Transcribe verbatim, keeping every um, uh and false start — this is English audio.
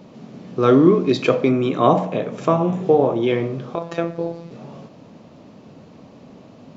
Larue is dropping me off at Fang Huo Yuan Temple.